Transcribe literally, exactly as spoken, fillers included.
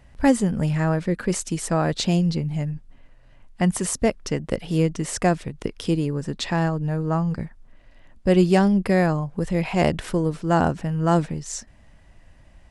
Presently, however, Christie saw a change in him, and suspected that he had discovered that Kitty was a child no longer, but a young girl with her head full of love and lovers.